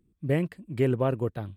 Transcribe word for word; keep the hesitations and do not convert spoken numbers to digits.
bank ᱜᱮᱞᱵᱟᱨ ᱜᱚᱴᱟᱝ